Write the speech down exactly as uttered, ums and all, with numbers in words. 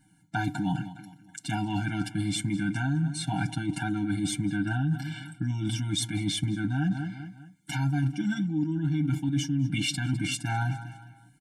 بگوان جواهرات بهش میدادن، ساعتهای طلا بهش میدادن، رولز رویس بهش میدادن، توجه گروه رو هی به خودشون بیشتر و بیشتر